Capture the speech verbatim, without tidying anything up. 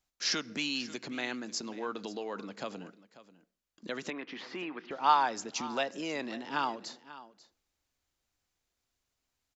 should be the commandments and the word of the Lord and the covenant. Everything that you see with your eyes, that you let in and out,